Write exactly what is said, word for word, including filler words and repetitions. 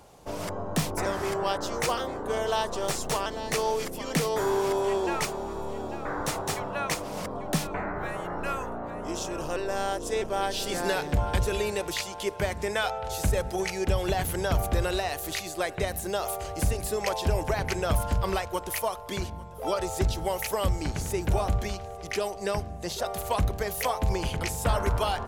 Tell me what you want, girl, I just want to know if you know. You know, you know, you know, man, you know. You should holla at Bash. She's not Angelina, but she keep acting up. She said, boo, you don't laugh enough. Then I laugh, and she's like, that's enough. You sing too much, you don't rap enough. I'm like, what the fuck, B? What is it you want from me? Say what, B? You don't know? Then shut the fuck up and fuck me. I'm sorry, but